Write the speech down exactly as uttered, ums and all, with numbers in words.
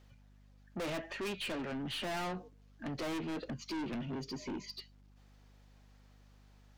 They had three children, Michelle and David and Stephen, who is deceased.